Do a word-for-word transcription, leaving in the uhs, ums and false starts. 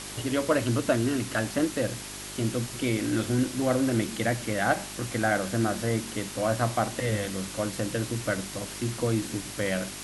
Yo, por ejemplo, también en el call center, siento que no es un lugar donde me quiera quedar, porque la verdad se me hace que toda esa parte de los call centers súper tóxico y súper